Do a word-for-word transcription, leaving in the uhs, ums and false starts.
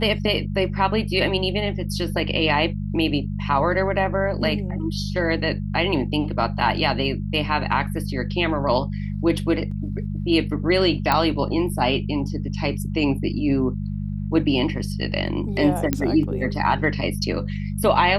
if they, they probably do. I mean, even if it's just like A I maybe powered or whatever, like mm-hmm. I'm sure that I didn't even think about that. Yeah, they, they have access to your camera roll, which would be a really valuable insight into the types of things that you would be interested in yeah, and send exactly. easier to advertise to. So I